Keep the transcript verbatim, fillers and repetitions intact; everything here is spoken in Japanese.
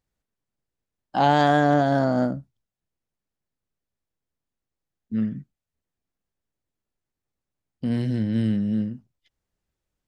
ああ、うん。うんうんうん。